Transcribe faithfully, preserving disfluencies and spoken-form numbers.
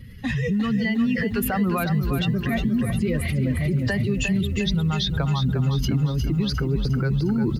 Но для них это самый важный случай. И, кстати, очень успешно наша команда Новосибирска в этом году